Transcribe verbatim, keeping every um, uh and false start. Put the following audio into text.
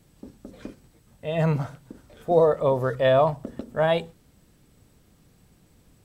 M four over L, right?